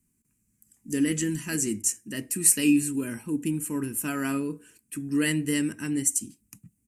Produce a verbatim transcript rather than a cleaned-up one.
The legend has it that two slaves were hoping for the pharaoh to grant them amnesty.